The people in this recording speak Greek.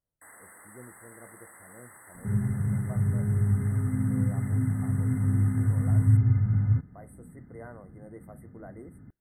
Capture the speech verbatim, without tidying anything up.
Γενικώς γράφει το ξανέ, πάει στο Σιπριάνο, γίνεται η φάση που λαλείς.